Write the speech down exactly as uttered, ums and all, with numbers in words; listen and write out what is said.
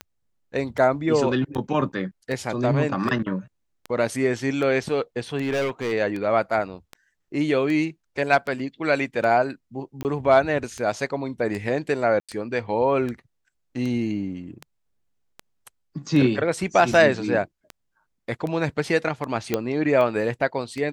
En cambio, y son del mismo porte, son del mismo exactamente, tamaño. por así decirlo, eso, eso era lo que ayudaba a Thanos. Y yo vi que en la película literal, Bu- Bruce Banner se hace como inteligente en la versión de Hulk y cre- creo Sí, que sí sí, pasa sí, eso, o sea, sí. es como una especie de transformación híbrida donde él está consciente